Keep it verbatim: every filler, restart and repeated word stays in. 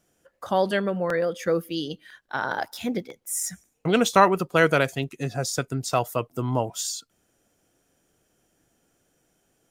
Calder Memorial Trophy uh, candidates. I'm going to start with the player that I think has set themselves up the most.